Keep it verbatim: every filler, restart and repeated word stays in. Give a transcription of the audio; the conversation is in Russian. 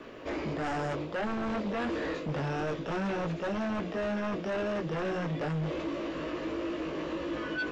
Да, да, да, да, да, да, да, да, да, да.